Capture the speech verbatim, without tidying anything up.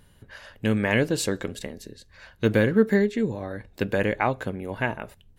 No matter the circumstances, the better prepared you are, the better outcome you'll have.